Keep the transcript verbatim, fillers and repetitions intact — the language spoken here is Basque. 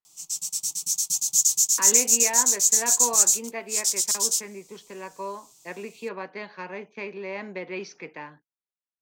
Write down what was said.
Alegia, bestelako agintariak ezagutzen dituztelako erlijio baten jarraitzaileen bereizketa.